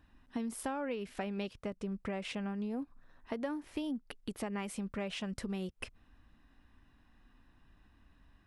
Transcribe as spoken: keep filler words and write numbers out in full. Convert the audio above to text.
I'm sorry if I make that impression on you. I don't think it's a nice impression to make.